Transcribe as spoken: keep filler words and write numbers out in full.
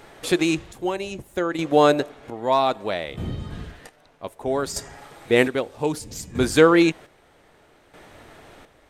To the twenty thirty-one Broadway. Of course, Vanderbilt hosts Missouri.